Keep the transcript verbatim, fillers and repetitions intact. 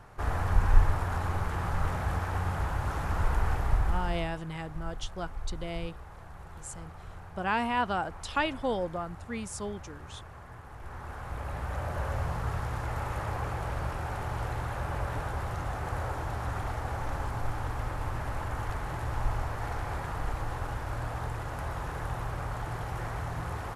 I haven't had much luck today, he said, but I have a tight hold on three soldiers.